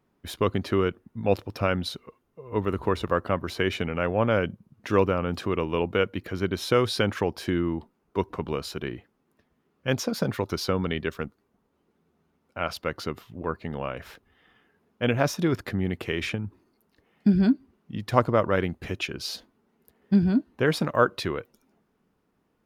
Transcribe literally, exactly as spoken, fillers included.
We've spoken to it multiple times over the course of our conversation, and I want to drill down into it a little bit because it is so central to book publicity and so central to so many different aspects of working life. And it has to do with communication. Mm-hmm. You talk about writing pitches. Mm-hmm. There's an art to it.